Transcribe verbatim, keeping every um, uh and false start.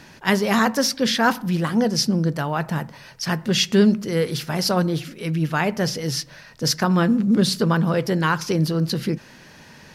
Also er hat es geschafft, wie lange das nun gedauert hat. Es hat bestimmt, ich weiß auch nicht, wie weit das ist. Das kann man, müsste man heute nachsehen, so und so viel.